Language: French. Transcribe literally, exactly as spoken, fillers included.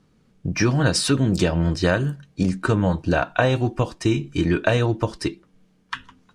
Durant la Seconde Guerre mondiale, il commande la aéroportée et le aéroporté.